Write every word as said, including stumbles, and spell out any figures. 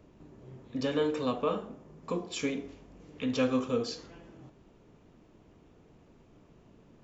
Jalan Klapa, Cook Street and Jago Close